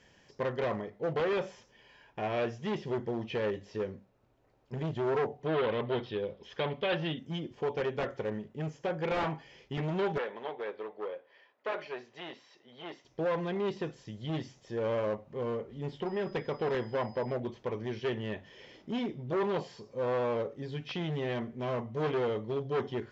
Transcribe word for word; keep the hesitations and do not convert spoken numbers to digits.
с программой о бэ эс. Здесь вы получаете видеоурок по работе с Camtasia и фоторедакторами Instagram и многое-многое другое. Также здесь есть план на месяц, есть э, э, инструменты, которые вам помогут в продвижении, и бонус э, изучения э, более глубоких